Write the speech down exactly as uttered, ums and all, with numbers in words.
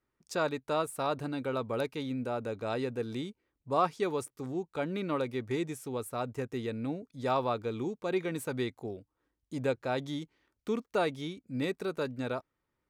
ಚಾಲಿತ ಸಾಧನಗಳ ಬಳಕೆಯಿಂದಾದ ಗಾಯದಲ್ಲಿ ಬಾಹ್ಯವಸ್ತುವು ಕಣ್ಣಿನೊಳಗೆ ಭೇದಿಸುವ ಸಾಧ್ಯತೆಯನ್ನು ಯಾವಾಗಲೂ ಪರಿಗಣಿಸಬೇಕು, ಇದಕ್ಕಾಗಿ ತುರ್ತಾಗಿ ನೇತ್ರತಜ್ಞರ